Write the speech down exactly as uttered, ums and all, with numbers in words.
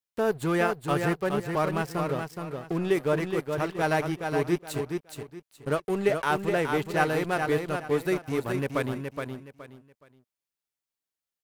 त जोया अझै पनि परमासँग उनले गरेको छलका लागि क्रोधित छ र उनले आफूलाई वेश्यालयमा बेच्न खोज्दै थिए भन्ने पनि